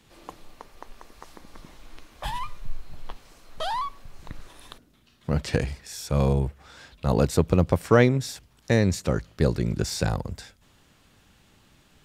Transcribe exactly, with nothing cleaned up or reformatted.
Okay, so now let's open up our frames and start building the sound.